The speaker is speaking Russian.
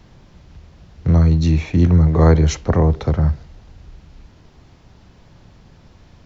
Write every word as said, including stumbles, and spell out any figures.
найди фильмы гарри шпротера